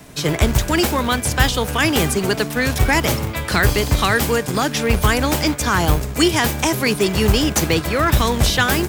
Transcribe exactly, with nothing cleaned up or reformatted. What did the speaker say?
and twenty-four month special financing with approved credit. Carpet, hardwood, luxury vinyl, and tile. We have everything you need to make your home shine